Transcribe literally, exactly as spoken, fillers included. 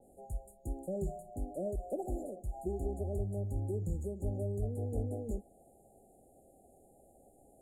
Hey, hey, come on! This is the